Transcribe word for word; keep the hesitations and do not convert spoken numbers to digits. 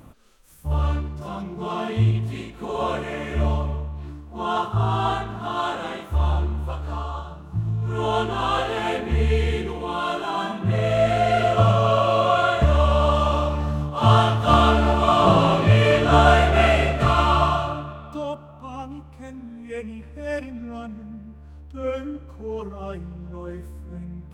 Fantanguaiti correo, waan harai fanfakan, ronale minualan meoya, akalmamilai meika. Toppanken jeni herran, tön korain noifeng.